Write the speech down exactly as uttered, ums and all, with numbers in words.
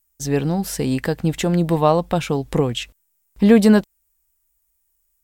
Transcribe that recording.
развернулся и, как ни в чем не бывало, пошел прочь. Люди на